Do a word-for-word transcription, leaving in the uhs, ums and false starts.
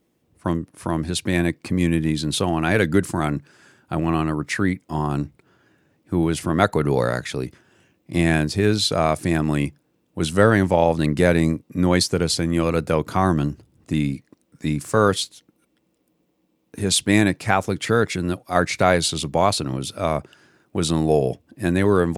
from from Hispanic communities and so on. I had a good friend I went on a retreat on who was from Ecuador, actually, and his uh, family was very involved in getting Nuestra Señora del Carmen, the the first Hispanic Catholic church in the Archdiocese of Boston. It was uh, was in Lowell, and they were